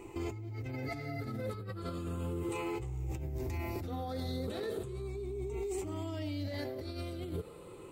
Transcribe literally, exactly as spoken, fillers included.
Soy de ti, soy de ti.